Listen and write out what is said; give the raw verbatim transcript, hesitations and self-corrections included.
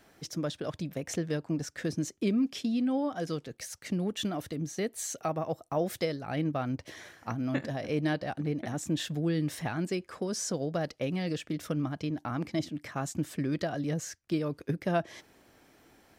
Zum Beispiel auch die Wechselwirkung des Küssens im Kino, also das Knutschen auf dem Sitz, aber auch auf der Leinwand an. Und da erinnert er an den ersten schwulen Fernsehkuss. Robert Engel, gespielt von Martin Armknecht, und Carsten Flöter alias Georg Uecker.